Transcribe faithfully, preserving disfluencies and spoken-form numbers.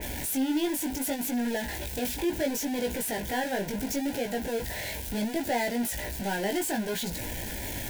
Senior സിറ്റിസൺസിനുള്ള F D പലിശ നിരക്ക് സർക്കാർ വർദ്ധിപ്പിച്ചെന്ന് കേട്ടപ്പോൾ എന്റെ പാരന്റ്സ് വളരെ സന്തോഷിച്ചു.